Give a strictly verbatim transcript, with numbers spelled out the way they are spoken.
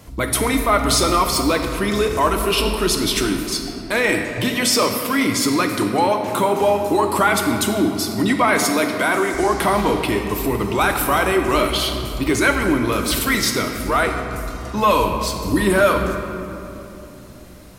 Like twenty-five percent off select pre-lit artificial Christmas trees. And get yourself free select DeWalt, Cobalt, or Craftsman tools when you buy a select battery or combo kit before the Black Friday rush. Because everyone loves free stuff, right? Lowe's, we help.